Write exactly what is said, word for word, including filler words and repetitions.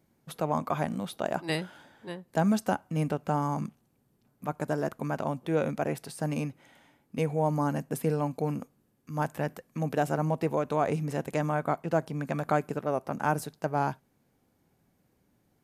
vaan kahennusta ja ne, ne. tämmöistä, niin tota, vaikka tälleen, että kun mä oon työympäristössä, niin, niin huomaan, että silloin kun mä ajattelen, että mun pitää saada motivoitua ihmisiä tekemään jotakin, mikä me kaikki todetaan on ärsyttävää,